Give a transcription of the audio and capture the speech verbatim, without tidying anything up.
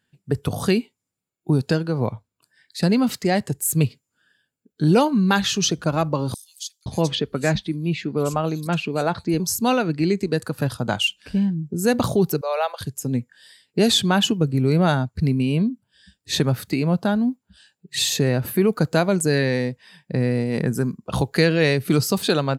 בתוכי הוא יותר גבוה. כשאני מפתיעה את עצמי, לא משהו שקרה ברחוב, ברחוב שפגשתי מישהו ואמר לי משהו, והלכתי עם שמאלה וגיליתי בית קפה חדש. כן. זה בחוץ, זה בעולם החיצוני. יש משהו בגילויים הפנימיים, שמפתיעים אותנו, שאפילו כתב על זה, איזה חוקר פילוסוף של המדע,